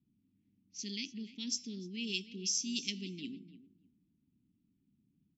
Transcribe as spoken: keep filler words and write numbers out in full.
Select the faster way to Sea Avenue.